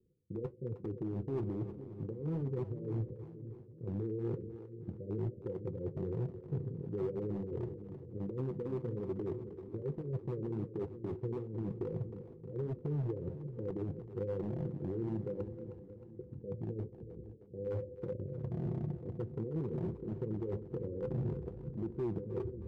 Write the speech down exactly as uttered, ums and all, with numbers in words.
Let's quickly introduce Diamond has a more balanced type of outline, the relevant knowledge. And then we can have a bit. Right now, I'm going to take the following detail. I don't think that that is really that that much of a phenomenon in terms of the two guys.